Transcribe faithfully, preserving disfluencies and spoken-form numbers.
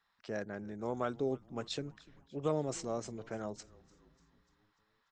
Yani hani normalde o maçın uzamaması lazımdı penaltı.